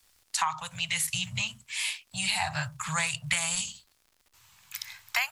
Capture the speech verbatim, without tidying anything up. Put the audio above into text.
talk with me this evening. You have a great day.